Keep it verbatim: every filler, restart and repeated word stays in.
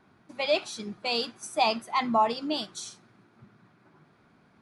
Direction, faith, sex and body image.